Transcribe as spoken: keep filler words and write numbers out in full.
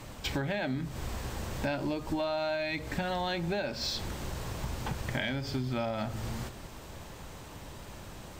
For him, that looked like kind of like this. Okay, this is uh,